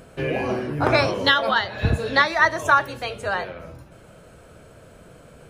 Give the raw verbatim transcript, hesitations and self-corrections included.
Okay, now what? Now you add the sake thing to it.